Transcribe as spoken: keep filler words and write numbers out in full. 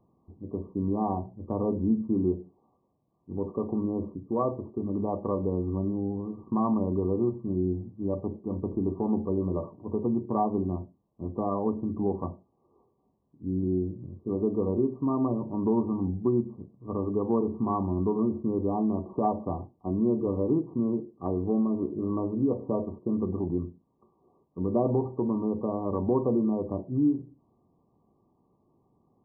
это семья, это родители. Вот как у меня есть ситуация, что иногда, правда, я звоню с мамой, я говорю с ней, я по, по телефону, по имейлах. Вот это неправильно, это очень плохо. И человек говорит с мамой, он должен быть в разговоре с мамой, он должен с ней реально общаться, а не говорить с ней, а его мозги общаться с кем-то другим. Чтобы, дай Бог, чтобы мы это работали на это и